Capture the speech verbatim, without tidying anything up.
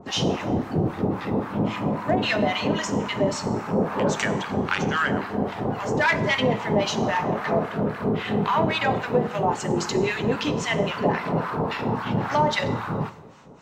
Radio, Eddie, you listening to this? Yes, Captain. I sure am. I'll start sending information back in code. I'll read off the wind velocities to you, and you keep sending it back. Lodge it.